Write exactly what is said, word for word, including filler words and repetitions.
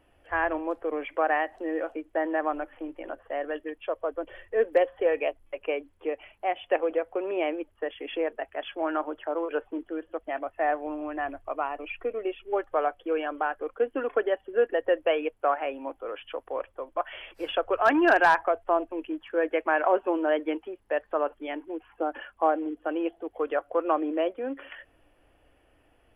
három motoros barátnő, akik benne vannak szintén a szervező csapatban, ők beszélgettek egy este, hogy akkor milyen vicces és érdekes volna, hogyha rózsaszín tűzszoknyába felvonulnának a város körül, és volt valaki olyan bátor közülük, hogy ezt az ötletet beírta a helyi motoros csoportokba. És akkor annyian rákattantunk így hölgyek, már azonnal egy ilyen tíz perc alatt ilyen húsz-harmincan írtuk, hogy akkor na mi megyünk.